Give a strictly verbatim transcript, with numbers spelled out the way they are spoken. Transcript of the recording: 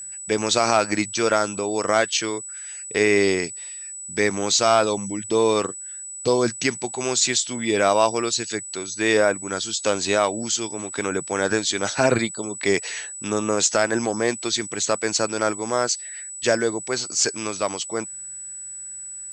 Vemos a Hagrid llorando borracho, eh, vemos a Dumbledore todo el tiempo como si estuviera bajo los efectos de alguna sustancia de abuso, como que no le pone atención a Harry, como que no, no está en el momento, siempre está pensando en algo más. Ya luego pues se- nos damos cuenta